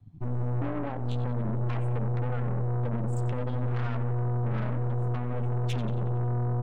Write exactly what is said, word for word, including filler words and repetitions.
watching as the board demonstrating how life is always changing.